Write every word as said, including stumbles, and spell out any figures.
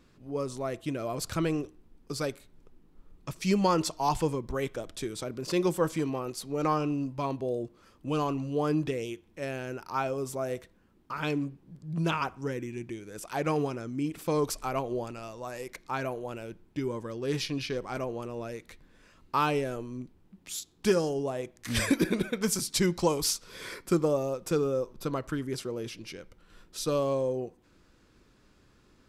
was like, you know, I was coming, it was like a few months off of a breakup too. So I'd been single for a few months, went on Bumble, went on one date, and I was like, I'm not ready to do this. I don't want to meet folks. I don't want to like, I don't want to do a relationship. I don't want to like, I am still like, this is too close to the, to the, to my previous relationship. So